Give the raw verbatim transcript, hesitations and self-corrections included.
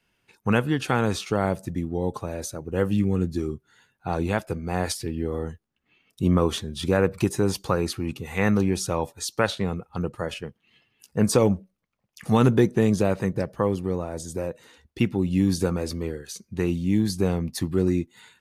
Whenever you're trying to strive to be world class at whatever you want to do, uh, you have to master your emotions. You got to get to this place where you can handle yourself, especially on, under pressure. And so one of the big things that I think that pros realize is that people use them as mirrors. They use them to really